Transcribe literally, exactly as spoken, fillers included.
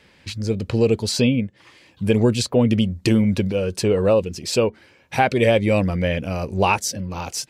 of the political scene, then we're just going to be doomed to uh, to irrelevancy. So happy to have you on, my man. Uh, lots and lots